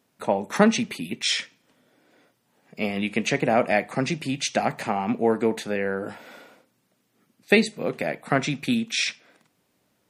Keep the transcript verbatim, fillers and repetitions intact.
called Crunchy Peach. And you can check it out at crunchy peach dot com or go to their Facebook at Crunchy Peach